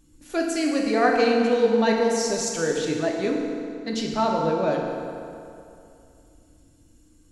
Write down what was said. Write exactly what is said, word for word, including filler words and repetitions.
Footsie with the Archangel Michael's sister if she'd let you, and she probably would.